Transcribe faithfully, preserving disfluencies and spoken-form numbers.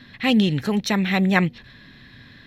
hai nghìn không trăm hai mươi lăm.